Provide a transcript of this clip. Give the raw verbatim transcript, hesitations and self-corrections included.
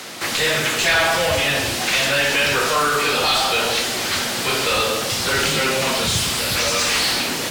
in California, and they've been referred to the hospital with the, there's, there's one that's